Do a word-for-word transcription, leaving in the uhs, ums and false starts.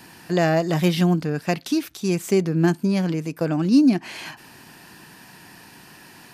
la, la région de Kharkiv qui essaie de maintenir les écoles en ligne.